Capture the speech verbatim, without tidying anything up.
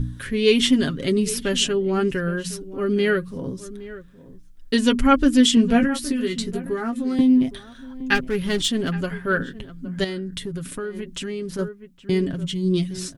creation of any special wonders or miracles, is a proposition better suited to the groveling apprehension of the herd than to the fervid dreams of men of genius.